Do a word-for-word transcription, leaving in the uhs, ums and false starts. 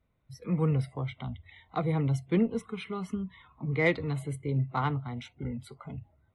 ist im Bundesvorstand. Aber wir haben das Bündnis geschlossen, um Geld in das System Bahn reinspülen zu können.